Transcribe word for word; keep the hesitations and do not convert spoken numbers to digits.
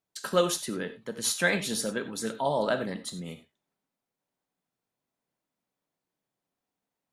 close to it that the strangeness of it was at all evident to me.